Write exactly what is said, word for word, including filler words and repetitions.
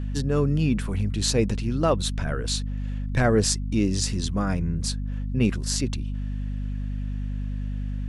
There's no need for him to say that he loves Paris. Paris is his mind's natal city.